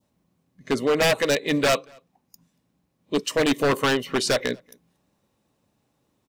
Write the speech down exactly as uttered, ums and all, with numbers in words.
because we're not going to end up with twenty-four frames per second.